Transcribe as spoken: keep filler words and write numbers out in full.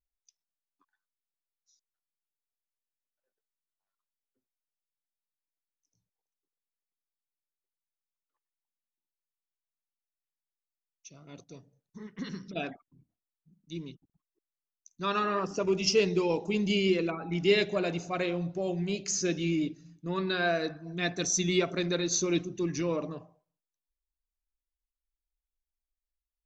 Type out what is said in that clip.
Certo. Cioè, dimmi. No, no, no, no, stavo dicendo, quindi la- l'idea è quella di fare un po' un mix, di non eh, mettersi lì a prendere il sole tutto il giorno.